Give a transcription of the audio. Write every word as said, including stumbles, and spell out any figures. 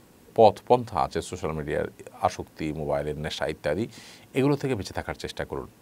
পথ পন্থা আছে সোশ্যাল মিডিয়ার আসক্তি, মোবাইলের নেশা ইত্যাদি, এগুলো থেকে বেঁচে থাকার চেষ্টা করুন।